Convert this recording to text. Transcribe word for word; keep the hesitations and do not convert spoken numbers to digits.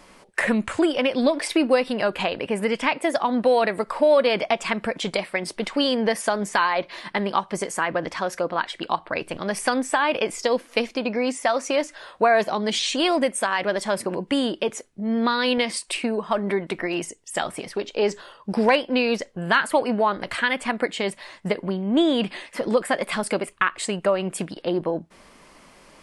complete, and it looks to be working okay because the detectors on board have recorded a temperature difference between the sun side and the opposite side where the telescope will actually be operating. On the sun side, it's still fifty degrees Celsius, whereas on the shielded side where the telescope will be, it's minus two hundred degrees Celsius, which is great news. That's what we want, the kind of temperatures that we need. So it looks like the telescope is actually going to be able